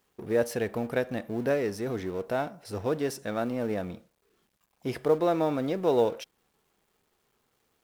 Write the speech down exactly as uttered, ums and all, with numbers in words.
viaceré konkrétne údaje z jeho života v zhode s evanjeliami. Ich problémom nebolo,